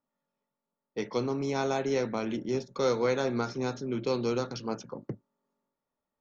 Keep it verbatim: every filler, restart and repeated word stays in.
Ekonomialariek baliozko egoera imajinatzen dute ondorioak asmatzeko.